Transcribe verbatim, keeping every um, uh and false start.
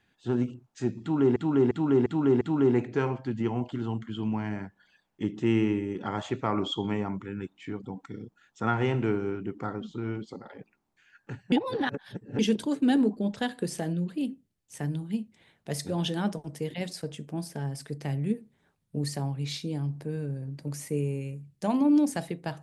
Je dis que c'est tous les, tous les, tous les, tous les, tous les lecteurs te diront qu'ils ont plus ou moins été arrachés par le sommeil en pleine lecture. Donc, euh, ça n'a rien de, de paresseux, ça n'a rien. Mais on a- Je trouve même au contraire que ça nourrit. Ça nourrit. Parce qu'en général, dans tes rêves, soit tu penses à ce que tu as lu, ou ça enrichit un peu. euh, Donc c'est... Non, non, non, ça fait partie.